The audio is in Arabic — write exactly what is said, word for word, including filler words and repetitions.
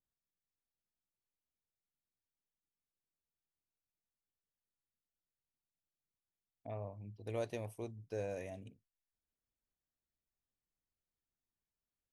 اه، انت دلوقتي المفروض آه، يعني